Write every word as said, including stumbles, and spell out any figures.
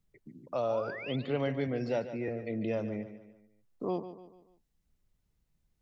Increment भी मिल जाती है इंडिया में। तो